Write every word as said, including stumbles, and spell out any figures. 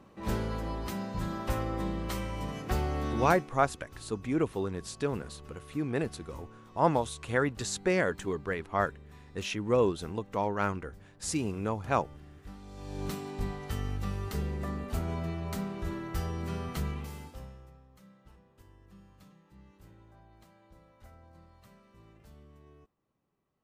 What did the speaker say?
The wide prospect, so beautiful in its stillness but a few minutes ago, almost carried despair to her brave heart as she rose and looked all round her, seeing no help.